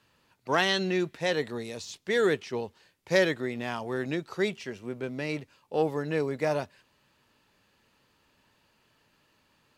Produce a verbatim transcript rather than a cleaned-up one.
brand new pedigree, a spiritual pedigree now. We're new creatures. We've been made over new. We've got a